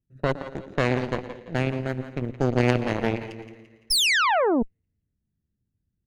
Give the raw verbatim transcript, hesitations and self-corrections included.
Folks excited at nine months into their marriage.